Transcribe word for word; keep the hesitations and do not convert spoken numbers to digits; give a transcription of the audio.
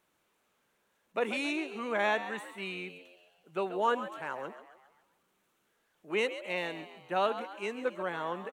But he who had received the one talent went and dug in the ground